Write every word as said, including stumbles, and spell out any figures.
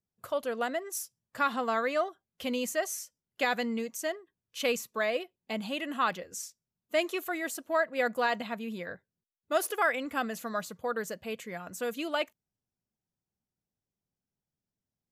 Coulter Lemons, Kahalariel, Kinesis, Gavin Knutson, Chase Bray, and Hayden Hodges. Thank you for your support. We are glad to have you here. Most of our income is from our supporters at Patreon, so if you like